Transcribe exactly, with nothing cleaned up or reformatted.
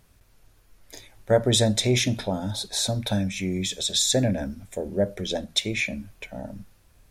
Representation class is sometimes used as a synonym for representation term.